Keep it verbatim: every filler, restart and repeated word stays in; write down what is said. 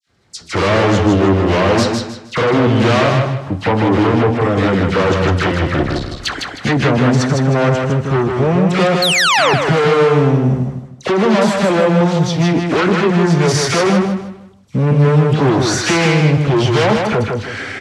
Traz volume mais para olhar o panorama para a realidade daquele povo. Então, mas como nós pergunta, quando nós falamos de organização no mundo sem P J,